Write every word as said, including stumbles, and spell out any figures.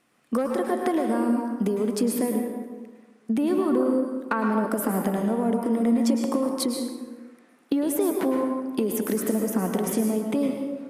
గోత్రకర్తలుగా దేవుడు చేశాడు. దేవుడు ఆమెను ఒక సాధనంగా వాడుకున్నాడని చెప్పుకోవచ్చు. యోసేపు యేసుక్రీస్తునకు సాదృశ్యమైతే